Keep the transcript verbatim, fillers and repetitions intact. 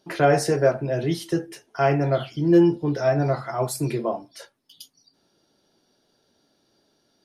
Kreise werden errichtet, einer nach innen und einer nach außen gewandt.